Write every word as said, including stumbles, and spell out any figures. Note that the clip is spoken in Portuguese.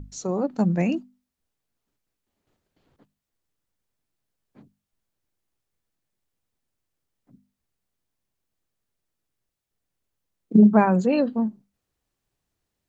Sou também. Invasivo?